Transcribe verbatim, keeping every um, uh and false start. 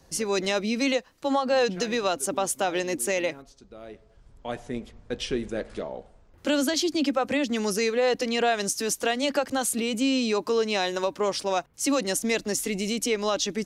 Сегодня объявили, помогают добиваться поставленной цели. Правозащитники по-прежнему заявляют о неравенстве в стране как наследии ее колониального прошлого. Сегодня смертность среди детей младше пяти